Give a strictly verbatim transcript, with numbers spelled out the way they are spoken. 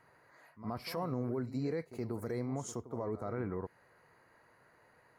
Ma ciò non vuol dire che dovremmo sottovalutare le loro